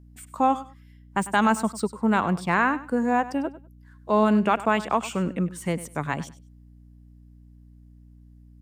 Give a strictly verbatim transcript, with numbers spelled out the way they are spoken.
Koch, was damals noch zu Kuna und Jahr gehörte. Und dort war ich auch schon im Sales-Bereich.